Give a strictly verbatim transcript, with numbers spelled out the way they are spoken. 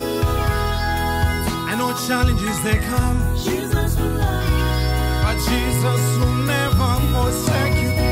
I know challenges they come, Jesus will love. But Jesus will never forsake you.